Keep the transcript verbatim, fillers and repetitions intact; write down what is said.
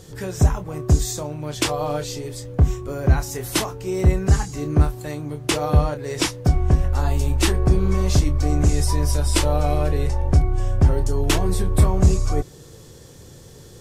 Cause I went through so much hardships, but I said fuck it and I did my thing regardless. I ain't tripping, man, she been here since I started. Heard the ones who told me quit